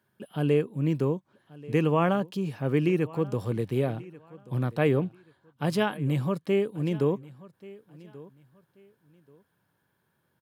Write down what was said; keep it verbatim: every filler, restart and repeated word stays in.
ᱟᱞᱮ ᱩᱱᱤ ᱫᱚ ᱫᱮᱞᱣᱟᱲᱟ ᱠᱤ ᱦᱟᱵᱷᱮᱞᱤ ᱨᱮᱠᱚ ᱫᱚᱦᱚ ᱞᱮᱫᱮᱭᱟ᱾ ᱚᱱᱟ ᱛᱟᱭᱚᱢ ᱟᱡᱟᱜ ᱱᱮᱦᱚᱨ ᱛᱮ ᱩᱱᱤ ᱫᱚ